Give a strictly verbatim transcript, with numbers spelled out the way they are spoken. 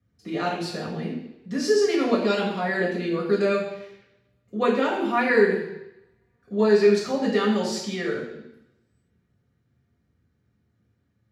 The Addams Family. This isn't even what got him hired at the New Yorker, though. What got him hired was, it was called The Downhill Skier.